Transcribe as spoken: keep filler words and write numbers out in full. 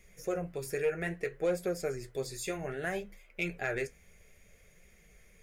fueron posteriormente puestos a disposición online en Aves.